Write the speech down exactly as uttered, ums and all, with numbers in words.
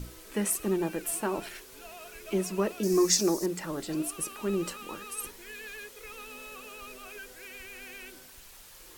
This in and of itself is what emotional intelligence is pointing towards.